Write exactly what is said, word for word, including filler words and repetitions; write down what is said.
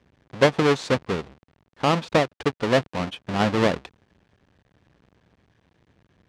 The buffaloes separated. Comstock took the left bunch and I the right.